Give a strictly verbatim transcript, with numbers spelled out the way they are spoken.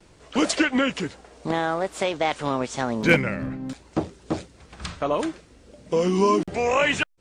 Let's get naked. No, let's save that for when we're telling dinner. You. Hello? I love boys.